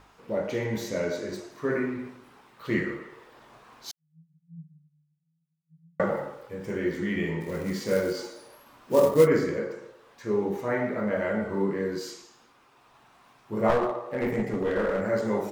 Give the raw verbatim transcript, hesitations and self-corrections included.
what James says is pretty clear. In today's reading, when he says, what good is it to find a man who is without anything to wear and has no